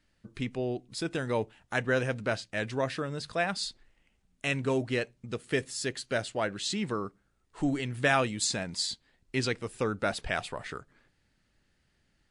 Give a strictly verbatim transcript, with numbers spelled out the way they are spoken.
People sit there and go, I'd rather have the best edge rusher in this class and go get the fifth, sixth best wide receiver who in value sense is like the third best pass rusher.